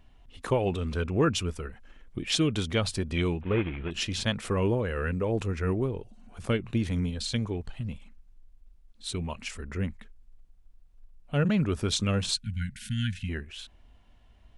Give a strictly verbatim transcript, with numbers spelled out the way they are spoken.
He called and had words with her, which so disgusted the old lady that she sent for a lawyer and altered her will, without leaving me a single penny. So much for drink. I remained with this nurse about five years.